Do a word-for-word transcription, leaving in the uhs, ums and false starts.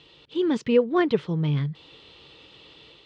He must be a wonderful man.